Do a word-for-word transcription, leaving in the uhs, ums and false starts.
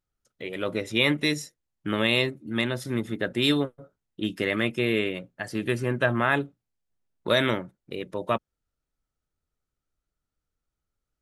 Eh, lo que sientes no es menos significativo y créeme que así te sientas mal, bueno, eh, poco a